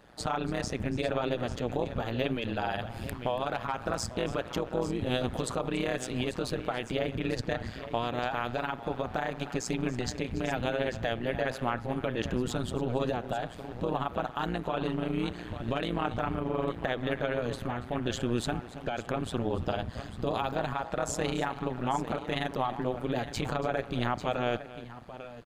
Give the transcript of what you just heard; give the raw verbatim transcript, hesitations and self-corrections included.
साल में second year वाले बच्चों को पहले मिल रहा है। और हाथरस के बच्चों को भी खुशखबरी है, ये तो सिर्फ आईटीआई की लिस्ट है। और अगर आपको पता है कि किसी भी डिस्ट्रिक्ट में अगर टैबलेट या स्मार्टफोन का डिस्ट्रीब्यूशन शुरू हो जाता है तो वहाँ पर अन्य कॉलेज में भी बड़ी मात्रा में वो टैबलेट और स्मार्टफोन डिस्ट्रीब्यूशन कार्यक्रम शुरू होता है। तो अगर हाथरस से ही आप लोग बिलोंग करते हैं तो आप लोगों के लिए अच्छी खबर है कि यहाँ पर